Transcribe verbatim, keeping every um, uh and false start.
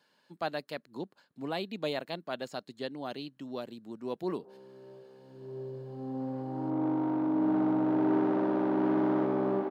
pada Kepgub mulai dibayarkan pada satu Januari dua ribu dua puluh.